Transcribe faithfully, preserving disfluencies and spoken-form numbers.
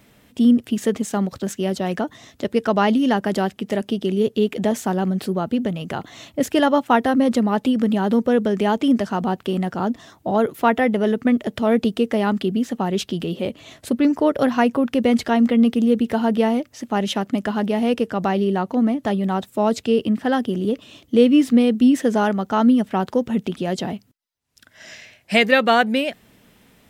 तीन फीसद हिस्सा मुख्तस किया जाएगा, जबकि कबायली इलाका जात की तरक्की के लिए एक दस साला मंसूबा भी बनेगा। इसके अलावा फाटा में जमाती बुनियादों पर बल्दियाती इंतखाबात के इनकाद और फाटा डेवलपमेंट अथॉरिटी के क़याम की भी सिफारिश की गई है। सुप्रीम कोर्ट और हाई कोर्ट के बेंच कायम करने के लिए भी कहा गया है। सिफारिशात में कहा गया है कि कबायली इलाकों में तैनात फ़ौज के इनखला के लिए लेवीज़ में बीस हज़ार मकामी अफराद को भर्ती किया जाए। हैदराबाद में